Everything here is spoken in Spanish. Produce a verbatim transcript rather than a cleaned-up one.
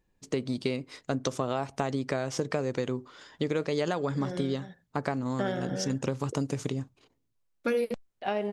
de Iquique, Antofagasta, Arica, cerca de Perú. Yo creo que allá el agua es más tibia. Ah, Acá no, el, el ah. centro es bastante fría. Pero, a ver,